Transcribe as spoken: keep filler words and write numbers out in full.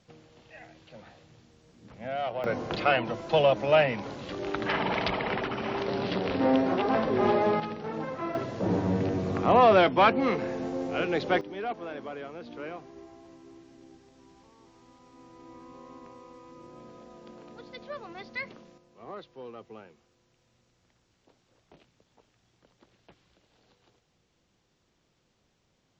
Yeah, what a time to pull up lane. Hello there, Button. I didn't expect to meet up with anybody on this trail. What's the trouble, mister? My horse pulled up lame.